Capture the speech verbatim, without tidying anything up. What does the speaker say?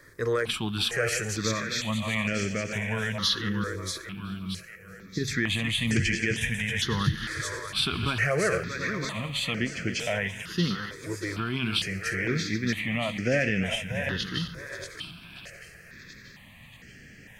intellectual discussions about one thing or another about the words in history is interesting, but you get through the story. So, but however, one subject which I think will be very interesting to you, even if you're not that interested in history,